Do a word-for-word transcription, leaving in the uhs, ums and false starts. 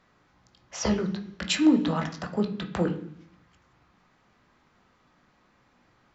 салют почему эдуард такой тупой